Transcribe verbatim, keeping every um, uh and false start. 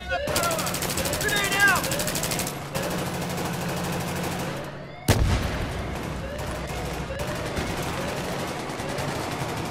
Grenade out!